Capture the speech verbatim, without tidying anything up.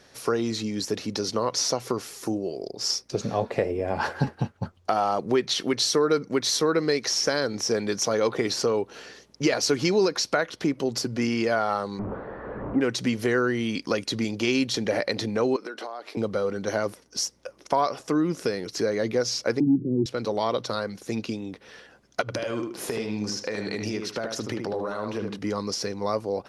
phrase used that he does not suffer fools. Doesn't okay, yeah. uh, which which sort of which sort of makes sense, and it's like, okay, so yeah, so he will expect people to be, um, you know, to be very like to be engaged and to and to know what they're talking about and to have thought through things. I guess I think he spent a lot of time thinking about things, and, and he expects the people around him to be on the same level.